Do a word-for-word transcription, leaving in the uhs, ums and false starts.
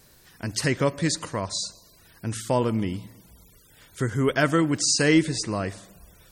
and take up his cross and follow me. For whoever would save his life